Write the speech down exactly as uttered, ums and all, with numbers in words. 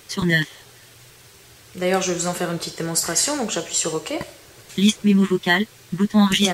sur neuf. D'ailleurs, je vais vous en faire une petite démonstration, donc j'appuie sur OK. Liste mémo vocale, bouton enregistrement.